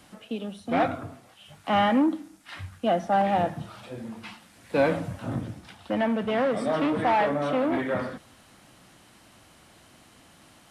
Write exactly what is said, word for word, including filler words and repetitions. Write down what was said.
Peterson. What? And, yes, I have. So? The number there is two five two.